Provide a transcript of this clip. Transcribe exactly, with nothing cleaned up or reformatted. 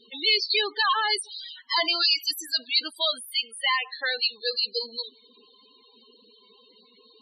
I missed you guys. Anyways, this is a beautiful zigzag curly really balloon.